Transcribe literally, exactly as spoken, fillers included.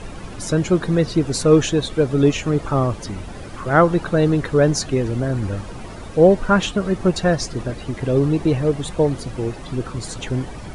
Central Committee of the Socialist Revolutionary Party, proudly claiming Kerensky as a member, all passionately protested that he could only be held responsible to the constituent